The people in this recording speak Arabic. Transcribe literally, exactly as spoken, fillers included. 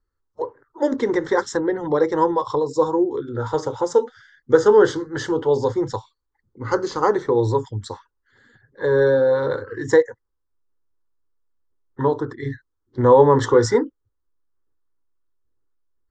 ممكن كان في احسن منهم، ولكن هم خلاص ظهروا، اللي حصل حصل. بس هم مش مش متوظفين صح، محدش عارف يوظفهم صح. آه زي نقطة ايه؟ ان هم مش كويسين.